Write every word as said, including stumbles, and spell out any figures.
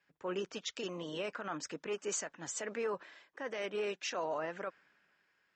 politički ni ekonomski pritisak na Srbiju kada je riječ o Evropskoj